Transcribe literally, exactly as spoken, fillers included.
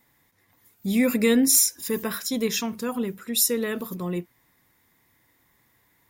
Jurgens fait partie des chanteurs les plus célèbres dans les